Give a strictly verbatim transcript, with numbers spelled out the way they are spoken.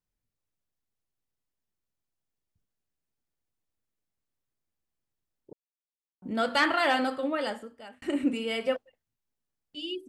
No tan raro, no como el azúcar, diría yo. Sí,